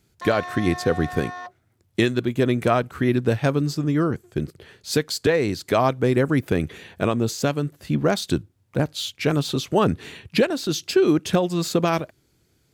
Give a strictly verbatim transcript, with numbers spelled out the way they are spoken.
God creates everything. In the beginning, God created the heavens and the earth. In six days, God made everything, and on the seventh, he rested. That's Genesis one. Genesis two tells us about